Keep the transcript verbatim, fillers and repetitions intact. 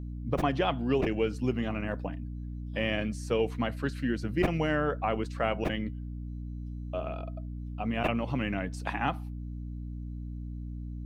but my job really was living on an airplane. And so for my first few years of VMware, I was traveling, uh, I mean, I don't know how many nights, half,